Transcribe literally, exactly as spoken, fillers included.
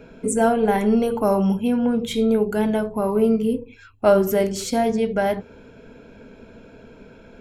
Zao la nne kwa umuhimu nchini Uganda kwa wingi wa uzalishaji baada